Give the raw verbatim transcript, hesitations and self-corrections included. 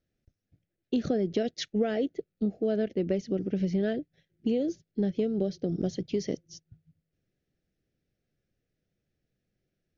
Hijo de George Wright, un jugador de baseball profesional, Mills nació en Boston, Massachusetts.